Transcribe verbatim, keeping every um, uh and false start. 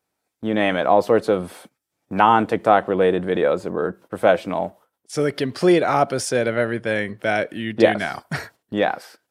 you name it, all sorts of non-TikTok related videos that were professional. So the complete opposite of everything that you do yes. now. Yes.